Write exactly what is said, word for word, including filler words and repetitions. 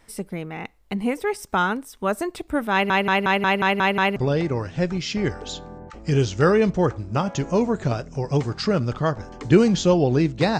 disagreement, and his response wasn't to provide blade or heavy shears. It is very important not to overcut or overtrim the carpet. Doing so will leave gaps